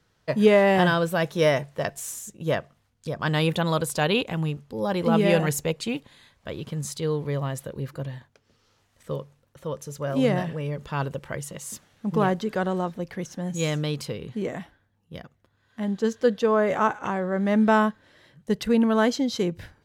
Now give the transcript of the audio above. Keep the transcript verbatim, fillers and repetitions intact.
Yeah. And I was like, yeah, that's, yeah, yeah. I know you've done a lot of study and we bloody love yeah. you and respect you, but you can still realise that we've got a thought thoughts as well yeah. and that we're part of the process. I'm glad yeah. you got a lovely Christmas. Yeah, me too. Yeah. Yeah. And just the joy, I, I remember the twin relationship